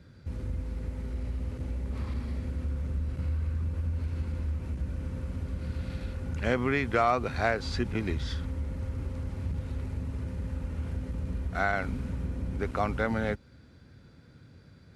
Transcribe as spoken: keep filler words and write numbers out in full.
Every dog has syphilis, and they contaminate